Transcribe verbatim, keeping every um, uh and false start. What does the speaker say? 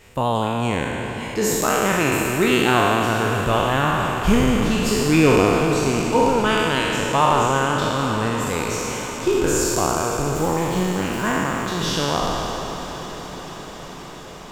Falling in. Despite having three hours under the belt now, Kennedy keeps it real on hosting open mic nights at Ball's Lounge on Wednesdays. Keep a spot open for me, Kennedy. I might just show up.